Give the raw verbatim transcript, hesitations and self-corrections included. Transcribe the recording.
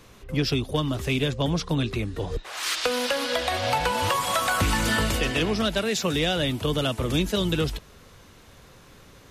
Yo soy Juan Maceiras, vamos con el tiempo. Tendremos una tarde soleada en toda la provincia, donde los